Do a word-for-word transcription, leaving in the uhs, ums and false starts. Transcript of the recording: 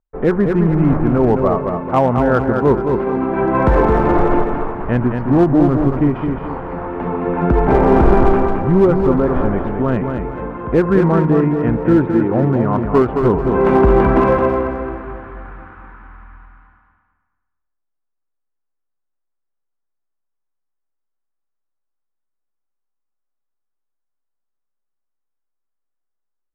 Everything you need to know about how America votes and its global implications. U S Election Explained. Every Monday and Thursday only on First Post.